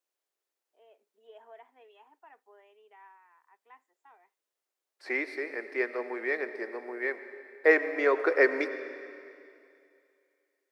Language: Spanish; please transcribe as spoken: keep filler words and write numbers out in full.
eh, diez horas de viaje para poder ir a, a clase, ¿sabes? Sí, sí, entiendo muy bien, entiendo muy bien. En mi, en mi,